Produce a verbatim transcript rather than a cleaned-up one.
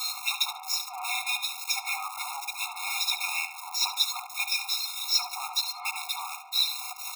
Putons can be removed and used again in subsequent pitches, sometimes as many times.